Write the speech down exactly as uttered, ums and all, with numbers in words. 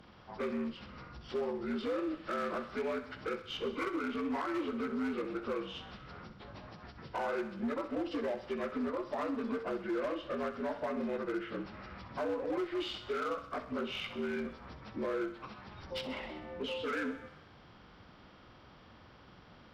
things for a reason, and I feel like it's a good reason. Mine is a good reason because I never posted often. I can never find the good ideas, and I cannot find the motivation. I would always just stare at my screen like the same.